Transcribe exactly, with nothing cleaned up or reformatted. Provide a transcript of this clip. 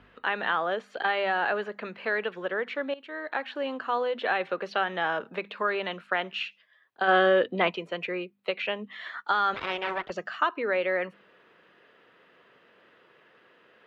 I'm Alice. I uh, I was a comparative literature major actually in college. I focused on uh, Victorian and French uh, nineteenth century fiction. Um, and I now work as a copywriter and